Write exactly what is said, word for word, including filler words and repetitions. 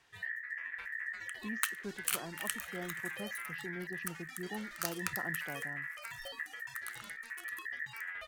Dies führte zu einem offiziellen Protest der chinesischen Regierung bei den Veranstaltern.